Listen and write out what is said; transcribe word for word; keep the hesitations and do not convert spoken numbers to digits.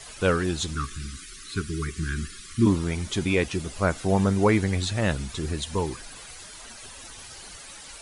There is nothing, said the white man, moving to the edge of the platform and waving his hand to his boat.